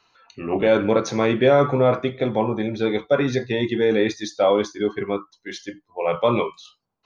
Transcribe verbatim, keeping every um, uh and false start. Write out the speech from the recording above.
lugejad muretsema ei pea, kuna artikkel polnud ilmselgelt päris ja keegi veel Eestis taolist idufirmat püsti pole pannud.